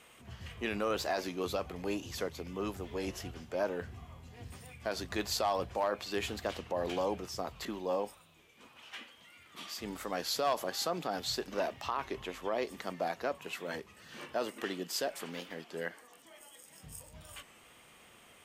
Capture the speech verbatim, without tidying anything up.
You're going to notice as he goes up in weight, he starts to move the weights even better. Has a good solid bar position. It's got the bar low, but it's not too low. See, for myself, I sometimes sit into that pocket just right and come back up just right. That was a pretty good set for me right there.